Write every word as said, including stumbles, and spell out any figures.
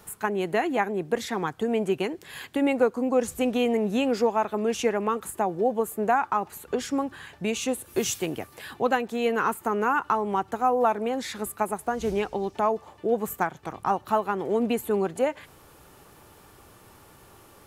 қалыптасқан еді, яғни бір шама төмендеген. Төменгі күнкөріс деңгейінің ең жоғарғы мөлшері Маңғыстау облысында алпыс үш мың бес жүз үш теңге. Одан кейін Астана, Алматы қалалары мен Шығыс Қазақстан және Ұлытау облыстары тұр. Ал қалған он бес өңірде